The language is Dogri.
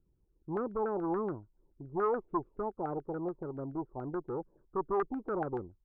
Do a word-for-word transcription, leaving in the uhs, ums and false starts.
मैं बड़ा रोया जे शिक्षा कार्यक्रम संबंधी फंड च कटौती करा दे न।